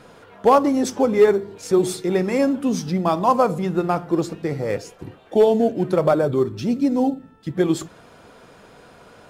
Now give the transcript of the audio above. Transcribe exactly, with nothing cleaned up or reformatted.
podem escolher seus elementos de uma nova vida na crosta terrestre, como o trabalhador digno, que pelos